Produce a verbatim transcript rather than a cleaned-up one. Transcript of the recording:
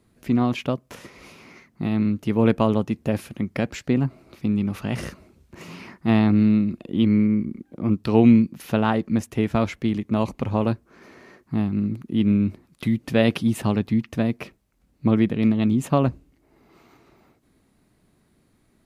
Finale statt. Ähm, die Volleyballer, die dürfen den Cup spielen. Finde ich noch frech. Ähm, im, und darum verleiht man das T V-Spiel in die Nachbarhalle. Ähm, in Deutweg, Eishalle Deutweg. Mal wieder in einer Eishalle.